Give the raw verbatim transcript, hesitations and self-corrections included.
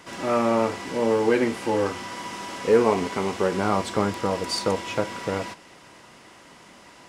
Uh, well, we're waiting for Elon to come up right now. It's going through all its self-check crap.